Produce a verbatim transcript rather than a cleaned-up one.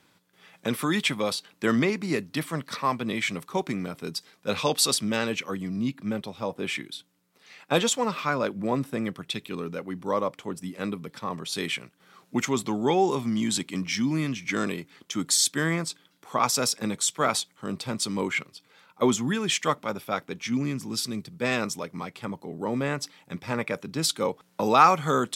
And for each of us, there may be a different combination of coping methods that helps us manage our unique mental health issues. And I just want to highlight one thing in particular that we brought up towards the end of the conversation, which was the role of music in Julian's journey to experience, process, and express her intense emotions. I was really struck by the fact that Julian's listening to bands like My Chemical Romance and Panic at the Disco allowed her